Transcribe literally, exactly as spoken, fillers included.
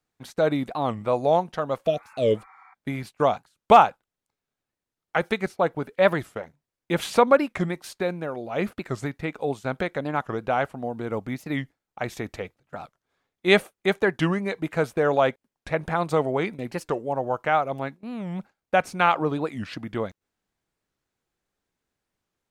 studied on the long-term effects of these drugs. But I think it's like with everything. If somebody can extend their life because they take Ozempic and they're not going to die from morbid obesity, I say take the drug. If if they're doing it because they're like ten pounds overweight and they just don't want to work out, I'm like, hmm, that's not really what you should be doing.